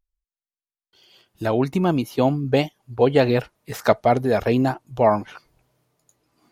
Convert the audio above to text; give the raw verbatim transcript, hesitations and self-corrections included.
La última misión ve Voyager escapar de la Reina Borg.